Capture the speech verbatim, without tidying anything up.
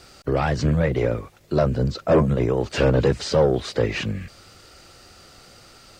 Horizon Radio, London's only alternative soul station.